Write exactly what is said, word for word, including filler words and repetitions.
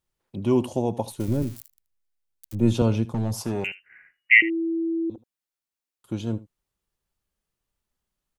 deux ou trois fois par semaine. Déjà, j'ai commencé ce que j'aime.